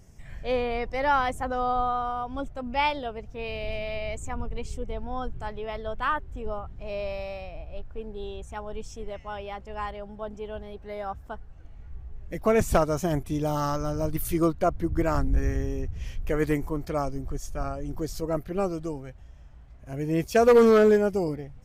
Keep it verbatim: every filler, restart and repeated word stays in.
E però è stato molto bello perché siamo cresciute molto a livello tattico e, e quindi siamo riuscite poi a giocare un buon girone di playoff. E qual è stata, senti, la, la, la difficoltà più grande che avete incontrato in, questa, in questo campionato, dove avete iniziato con un allenatore,